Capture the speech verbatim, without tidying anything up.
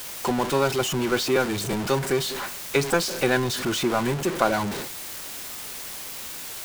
Como todas las universidades de entonces, estas eran exclusivamente para hombres.